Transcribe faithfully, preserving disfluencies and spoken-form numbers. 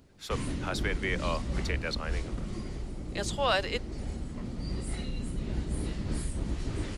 som har svært ved at betale deres regninger? Jeg tror, at et